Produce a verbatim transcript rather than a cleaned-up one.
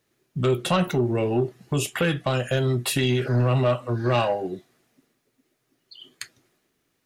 The title role was played by N T Rama Rao.